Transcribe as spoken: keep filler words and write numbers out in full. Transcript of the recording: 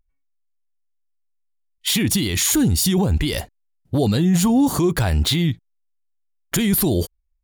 世界瞬息万变，我们如何感知？追溯